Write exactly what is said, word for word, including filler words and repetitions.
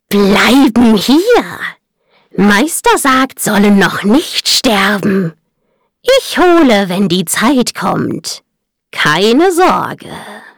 »Bleiben hier! Meister sagt, sollen noch nicht sterben. Ich hole, wenn die Zeit kommt. Keine Sorge.«